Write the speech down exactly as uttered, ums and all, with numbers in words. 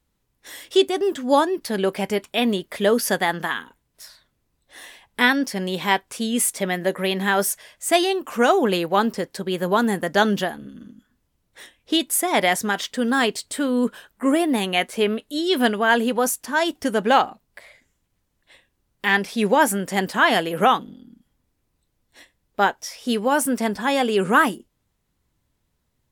He didn't want to look at it any closer than that. Anthony had teased him in the greenhouse, saying Crowley wanted to be the one in the dungeon. He'd said as much tonight too, grinning at him even while he was tied to the block. And he wasn't entirely wrong. But he wasn't entirely right.